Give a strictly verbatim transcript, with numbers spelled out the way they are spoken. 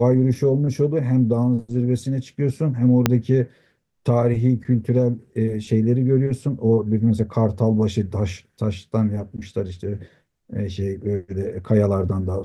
doğa yürüyüşü olmuş oluyor. Hem dağın zirvesine çıkıyorsun hem oradaki tarihi, kültürel e, şeyleri görüyorsun. O bir mesela Kartalbaşı taş taştan yapmışlar işte e, şey böyle kayalardan daha